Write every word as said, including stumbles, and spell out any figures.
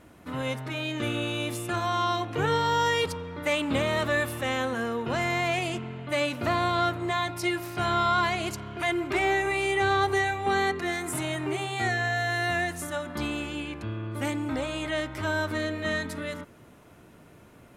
With beliefs so bright, they never fell away. They vowed not to fight and buried all their weapons in the earth so deep, then made a covenant with